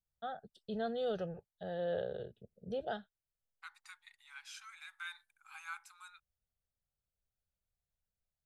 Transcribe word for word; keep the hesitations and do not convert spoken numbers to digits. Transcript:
Ha, inanıyorum, ee, değil mi? Tabii tabii. Ya şöyle ben hayatımın